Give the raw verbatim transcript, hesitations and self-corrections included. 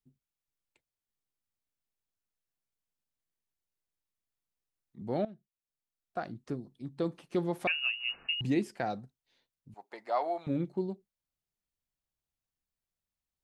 Bom, tá, então, então o que que eu vou fazer? Subir a escada. Vou pegar o homúnculo.